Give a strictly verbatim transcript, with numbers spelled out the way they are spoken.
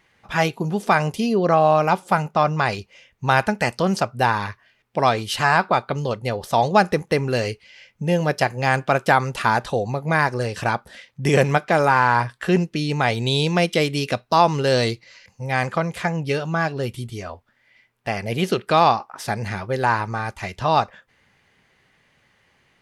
ภัยคุณผู้ฟังที่รอรับฟังตอนใหม่มาตั้งแต่ต้นสัปดาห์ปล่อยช้ากว่ากำหนดเนี่ยสองวันเต็มๆเลยเนื่องมาจากงานประจำถาโถมมากๆเลยครับเดือนมกราขึ้นปีใหม่นี้ไม่ใจดีกับต้อมเลยงานค่อนข้างเยอะมากเลยทีเดียวแต่ในที่สุดก็สรรหาเวลามาถ่ายทอด